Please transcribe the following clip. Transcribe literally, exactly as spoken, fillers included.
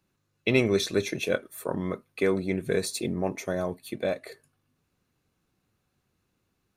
In English Literature from McGill University in Montreal, Quebec.